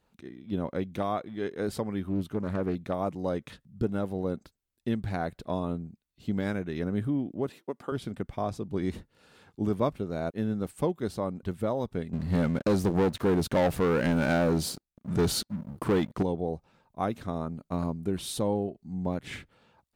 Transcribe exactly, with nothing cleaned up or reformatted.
you know, a god, as somebody who's going to have a godlike, benevolent impact on humanity. And I mean, who, what, what person could possibly live up to that? And in the focus on developing him as the world's greatest golfer and as this great global icon, um, there's so much